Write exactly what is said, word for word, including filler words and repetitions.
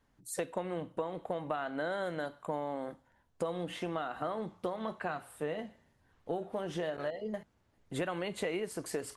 Você come um pão com banana, com toma um chimarrão, toma café ou com geleia. Geralmente é isso que vocês